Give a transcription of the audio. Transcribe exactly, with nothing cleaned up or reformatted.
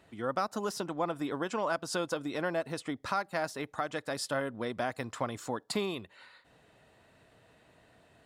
You're about to listen to one of the original episodes of the Internet History Podcast, a project I started way back in twenty fourteen.